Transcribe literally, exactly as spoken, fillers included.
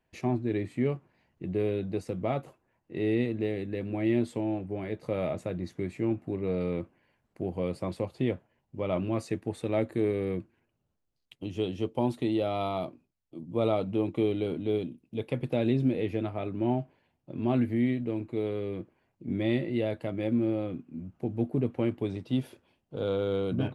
chances de réussir et de, de se battre et les, les moyens sont, vont être à sa disposition pour, euh, pour euh, s'en sortir. Voilà, moi, c'est pour cela que je, je pense qu'il y a, voilà, donc euh, le, le, le capitalisme est généralement mal vu, donc, euh, mais il y a quand même euh, pour beaucoup de points positifs. Euh, donc, Ben,